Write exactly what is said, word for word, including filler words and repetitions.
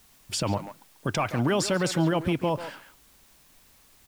someone. We're talking real service from real people.